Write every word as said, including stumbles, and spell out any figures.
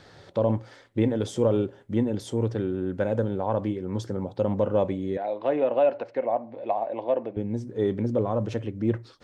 محترم، بينقل الصوره بينقل صوره البني ادم العربي المسلم المحترم بره، بيغير غير تفكير العرب الع- الغرب بالنسبه بالنسبه للعرب بشكل كبير.